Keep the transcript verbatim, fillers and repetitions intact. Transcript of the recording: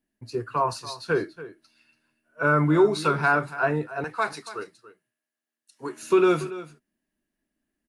to your classes too. Um, we also have a, an aquatics room, which full of